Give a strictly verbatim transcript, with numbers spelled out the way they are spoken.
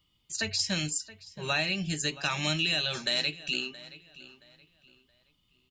Instructions wiring is commonly allowed directly.